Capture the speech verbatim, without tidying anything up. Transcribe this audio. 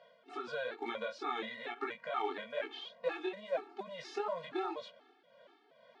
fazer a recomendação e aplicar o remédio, haveria punição, digamos,